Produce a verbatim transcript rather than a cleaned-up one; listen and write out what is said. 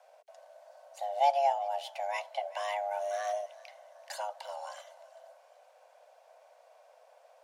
The video was directed by Roman Coppola.